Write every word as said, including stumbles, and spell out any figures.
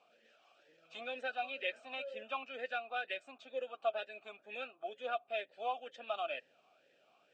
김 사장이 넥슨의 김정주 회장과 넥슨 측으로부터 받은 금품은 모두 합해 구억 오천만 원에